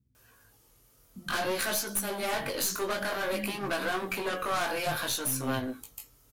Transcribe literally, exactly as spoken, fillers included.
Harri-jasotzaileak esku bakarrarekin berrehun kiloko harria jaso zuen.